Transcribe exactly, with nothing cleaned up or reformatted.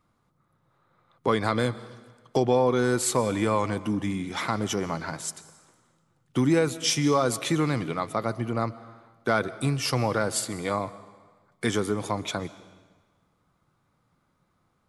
با این همه غبار سالیان دوری همه جای من هست. دوری از چی و از کی رو نمیدونم، فقط میدونم در این شماره از سیمیا اجازه میخوام کمی